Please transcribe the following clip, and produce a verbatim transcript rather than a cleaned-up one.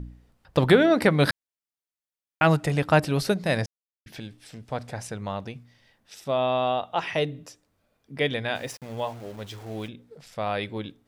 طب قبل ما نكمل بعض التعليقات اللي وصلتنا في في البودكاست الماضي. فأحد قال لنا اسمه ما هو مجهول، فيقول